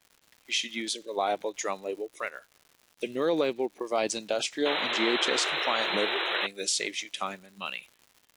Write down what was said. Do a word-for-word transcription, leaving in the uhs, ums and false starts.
you should use a reliable drum label printer. The NeuraLabel provides industrial and G H S compliant label printing that saves you time and money.